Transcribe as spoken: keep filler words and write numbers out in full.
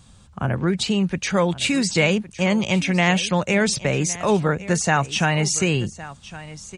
on a routine patrol Tuesday in international airspace over the South China Sea.